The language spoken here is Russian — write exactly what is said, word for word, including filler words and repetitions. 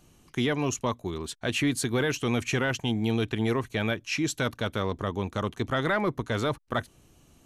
явно успокоилась. Очевидцы говорят, что на вчерашней дневной тренировке она чисто откатала прогон короткой программы, показав практически